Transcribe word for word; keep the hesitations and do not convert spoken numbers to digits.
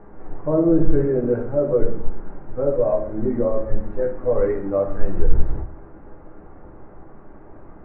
Conwell Street in the Herbert Herbach in New York, and Jeff Corey in Los Angeles.